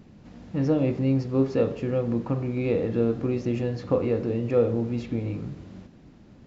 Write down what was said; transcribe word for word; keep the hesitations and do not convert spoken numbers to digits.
and some evenings both sets of children would congregate at the police station's courtyard to enjoy a movie screening